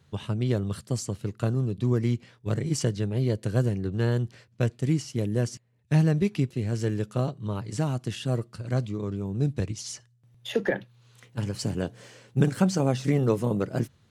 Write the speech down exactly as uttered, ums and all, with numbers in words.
محامية المختصة في القانون الدولي ورئيسة جمعية غدا لبنان باتريسيا لاس. أهلا بك في هذا اللقاء مع إذاعة الشرق راديو أوريون من باريس. شكرا. أهلا وسهلا. من خمسة وعشرين نوفمبر